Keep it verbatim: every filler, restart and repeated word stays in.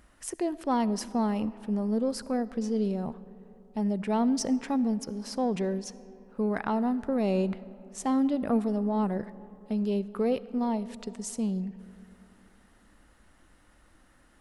Mexican flag was flying from the little square Presidio, and the drums and trumpets of the soldiers, who were out on parade, sounded over the water and gave great life to the scene.